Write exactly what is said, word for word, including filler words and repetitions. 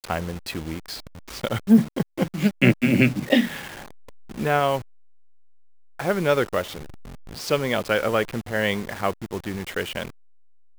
time in two weeks. So. Now, I have another question. Something else. I, I like comparing how people do nutrition.